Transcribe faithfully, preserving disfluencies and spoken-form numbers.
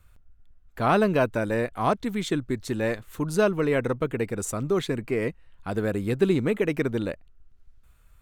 காலங்காத்தால artificial பிட்ச்ல futsal விளையாடுறப்ப கிடைக்கிற சந்தோஷம் இருக்கே, அது வேற எதுலயுமே கிடைக்கறதில்ல.